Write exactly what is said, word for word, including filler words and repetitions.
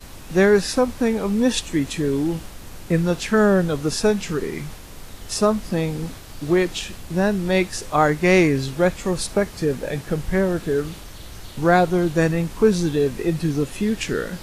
There is something of mystery, too, in the turn of the century, something which then makes our gaze retrospective and comparative rather than inquisitive into the future.